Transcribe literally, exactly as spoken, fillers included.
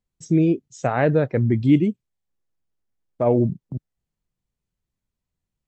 اسمي سعاده كانت بتجيلي. او